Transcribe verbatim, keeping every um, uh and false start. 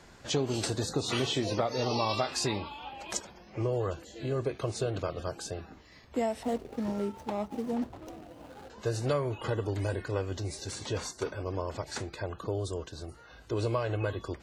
Children to discuss some issues about the M M R vaccine. Laura, you're a bit concerned about the vaccine. Yeah, I've heard it can lead to autism. There's no credible medical evidence to suggest that M M R vaccine can cause autism. There was a minor medical